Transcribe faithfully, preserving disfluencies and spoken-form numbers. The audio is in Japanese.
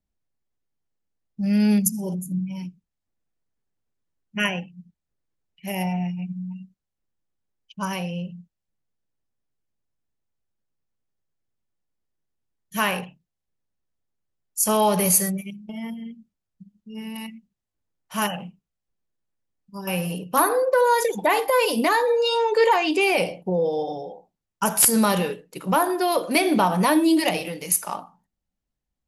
うん、そうですね。はい。へえ、はい。はい。そうですね。ね、はい。はい。バンドはじゃあ大体何人ぐらいで、こう、集まるっていうか、バンドメンバーは何人ぐらいいるんですか？